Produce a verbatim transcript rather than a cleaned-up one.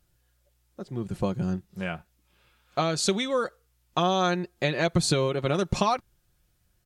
Let's move the fuck on. Yeah. Uh, so we were on an episode of another pod